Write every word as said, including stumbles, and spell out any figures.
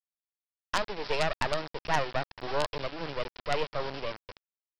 Antes de llegar al Once Caldas, jugó en la Liga Universitaria Estadounidense.